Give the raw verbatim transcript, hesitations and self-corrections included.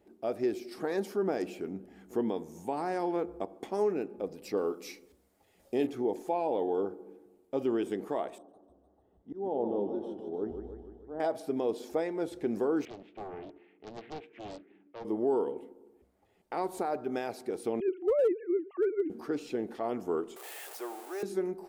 of his transformation from a violent opponent of the church into a follower of the risen Christ. You all know this story, perhaps the most famous conversion story in the history of the world. Outside Damascus, on his way to Christian converts, the risen